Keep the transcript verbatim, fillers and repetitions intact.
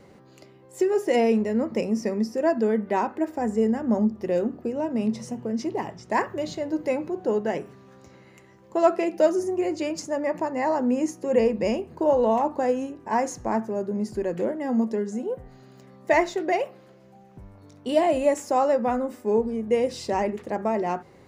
Se você ainda não tem o seu misturador, dá para fazer na mão tranquilamente essa quantidade, tá? Mexendo o tempo todo aí. Coloquei todos os ingredientes na minha panela, misturei bem, coloco aí a espátula do misturador, né, o motorzinho, fecho bem, e aí é só levar no fogo e deixar ele trabalhar.